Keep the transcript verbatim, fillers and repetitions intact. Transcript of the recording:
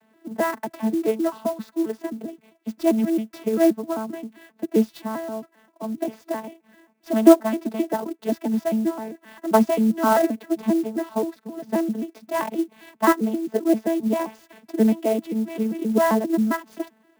that attending the whole school assembly is genuinely too overwhelming for this child on this day. So we're not going to do that, we're just going to say no. And by saying no to attending the whole school assembly today, that means that we're saying yes to them engaging really, really well in the maths